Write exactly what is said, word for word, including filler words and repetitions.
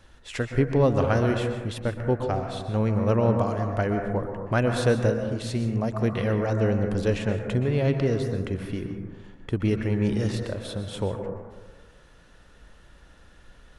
Strict people of the highly respectable class, knowing little about him by report, might have said that he seemed likely to err rather in the possession of too many ideas than too few, to be a dreamy ist of some sort.